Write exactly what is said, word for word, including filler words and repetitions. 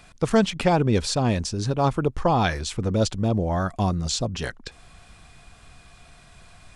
The French Academy of Sciences had offered a prize for the best memoir on the subject.